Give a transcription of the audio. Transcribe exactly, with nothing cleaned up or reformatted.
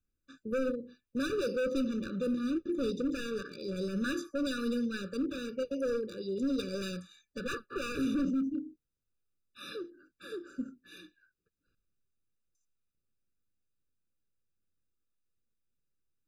Vô, nói về gu phim hành động trinh thám thì chúng ta lại lại là match với nhau, nhưng mà tính ra cái cái gu đạo diễn như vậy là tập ấp rồi.